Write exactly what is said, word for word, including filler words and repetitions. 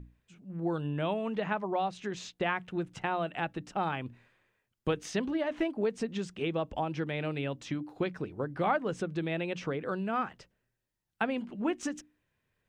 were known to have a roster stacked with talent at the time. But simply, I think Whitsitt just gave up on Jermaine O'Neal too quickly, regardless of demanding a trade or not. I mean, Whitsitt's